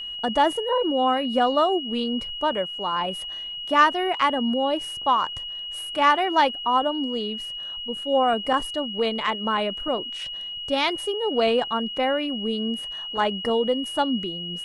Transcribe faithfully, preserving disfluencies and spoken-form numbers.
A dozen or more yellow-winged butterflies gather at a moist spot, scatter like autumn leaves before a gust of wind at my approach, dancing away on fairy wings like golden sunbeams.